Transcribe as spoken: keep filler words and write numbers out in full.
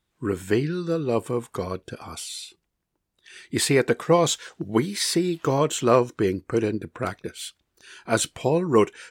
reveal the love of God to us. You see, at the cross, we see God's love being put into practice. As Paul wrote,